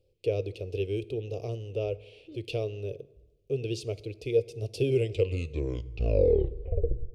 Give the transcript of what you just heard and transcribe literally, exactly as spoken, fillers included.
du kan driva ut onda andar, du kan undervisa med auktoritet, naturen kan lyda.